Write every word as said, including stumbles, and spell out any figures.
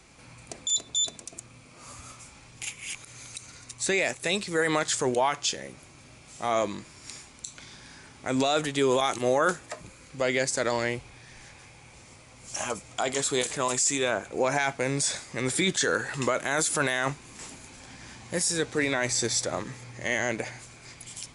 So yeah, thank you very much for watching. Um, I'd love to do a lot more, but I guess that only have, I guess we can only see that what happens in the future. But as for now, this is a pretty nice system, and